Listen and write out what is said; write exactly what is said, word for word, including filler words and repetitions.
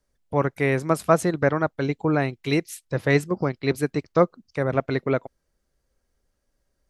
porque es más fácil ver una película en clips de Facebook o en clips de TikTok que ver la película.